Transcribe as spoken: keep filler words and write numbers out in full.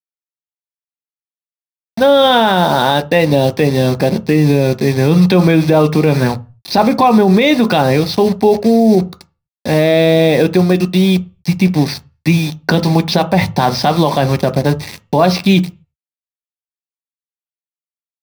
Não, tem não, tem não, cara, tem não, tem não. Eu não tenho medo de altura, não. Sabe qual é o meu medo, cara? Eu sou um pouco. É, eu tenho medo de, de tipo, de canto muito apertado, sabe? Locais muito apertados. Eu acho que